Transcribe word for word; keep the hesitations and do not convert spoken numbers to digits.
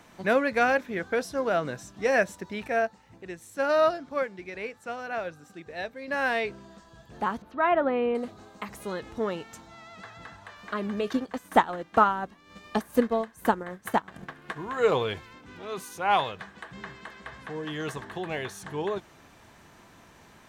No regard for your personal wellness. Yes, Topeka, it is so important to get eight solid hours of sleep every night. That's right, Elaine. Excellent point. I'm making a salad, Bob. A simple summer salad. Really? A salad? Four years of culinary school?